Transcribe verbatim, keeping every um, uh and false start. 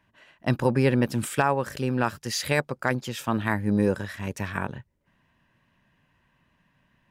en probeerde met een flauwe glimlach de scherpe kantjes van haar humeurigheid te halen.